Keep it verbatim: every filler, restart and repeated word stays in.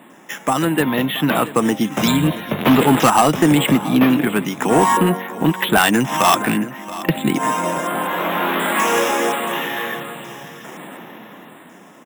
Spannende Menschen aus der Medizin und unterhalte mich mit ihnen über die großen und kleinen Fragen des Lebens.